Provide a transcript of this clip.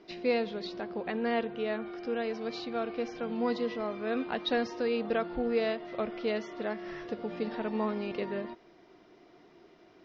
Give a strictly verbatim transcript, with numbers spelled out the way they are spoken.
świeżość, taką energię, która jest właściwa orkiestrą młodzieżowym, a często jej brakuje w orkiestrach typu filharmonii, kiedy